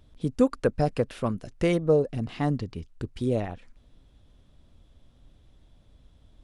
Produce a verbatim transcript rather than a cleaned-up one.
He took the packet from the table and handed it to Pierre.